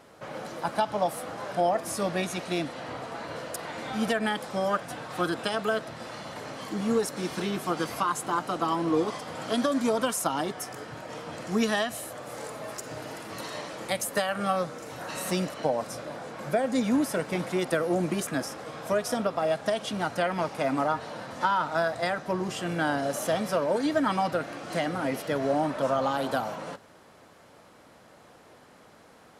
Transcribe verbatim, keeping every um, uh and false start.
a couple of ports, so basically Ethernet port for the tablet, U S B three for the fast data download, and on the other side we have external sync ports where the user can create their own business. For example, by attaching a thermal camera, a air pollution uh, sensor, or even another camera if they want, or a LiDAR.